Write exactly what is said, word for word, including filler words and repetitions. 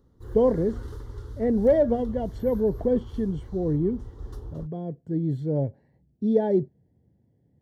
Torres. And Rev, I've got several questions for you about these uh, E I